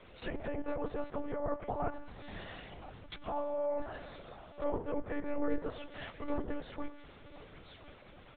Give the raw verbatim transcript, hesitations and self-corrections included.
Same thing, that was just on your plot. Um, oh, okay, then we're, we're gonna do a sweep.